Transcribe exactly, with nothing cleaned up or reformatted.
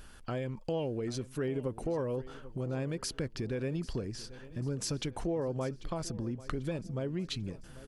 I am always afraid of a quarrel when I am expected at any place, and when such a quarrel might possibly prevent my reaching it.